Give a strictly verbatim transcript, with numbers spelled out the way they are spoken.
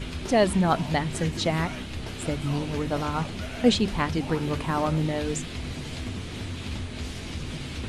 "Does not matter, Jack," said Mina with a laugh, as she patted Brindle Cow on the nose.